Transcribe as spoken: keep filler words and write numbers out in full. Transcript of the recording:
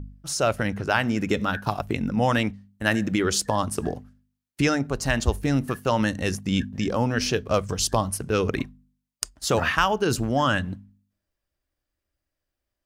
I'm suffering because I need to get my coffee in the morning and I need to be responsible. Feeling potential, feeling fulfillment is the, the ownership of responsibility. So how does one